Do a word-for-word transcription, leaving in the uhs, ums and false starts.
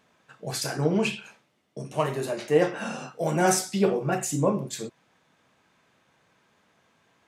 On s'allonge, on prend les deux haltères, on inspire au maximum. Donc sur